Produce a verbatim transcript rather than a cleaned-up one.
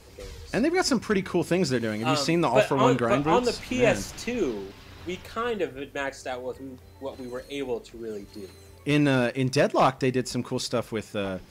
And they've got some pretty cool things they're doing. Have um, you seen the all-for-one grind boots? On the P S two, Man. we kind of maxed out what we, what we were able to really do. In uh, in Deadlock, they did some cool stuff with uh,